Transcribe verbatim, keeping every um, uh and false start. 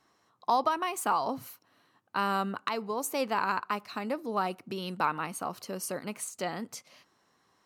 all by myself. Um, I will say that I kind of like being by myself to a certain extent.